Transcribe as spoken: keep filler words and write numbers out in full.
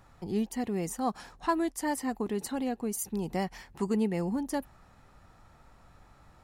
일 차로에서 화물차 사고를 처리하고 있습니다. 부근이 매우 혼잡